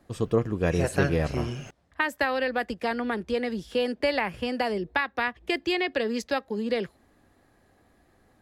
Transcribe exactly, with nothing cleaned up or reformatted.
los otros lugares de guerra. Hasta ahora el Vaticano mantiene vigente la agenda del Papa, que tiene previsto acudir el